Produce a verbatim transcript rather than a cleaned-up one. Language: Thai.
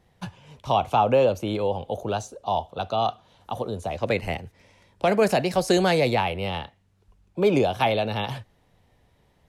ถอด founder กับ ซี อี โอ ของ Oculus ออกแล้วก็เอาคนอื่นใส่เข้าไปแทนเพราะฉะนั้นบริษัทที่เขาซื้อมาใหญ่ๆเนี่ยไม่เหลือใครแล้วนะฮะ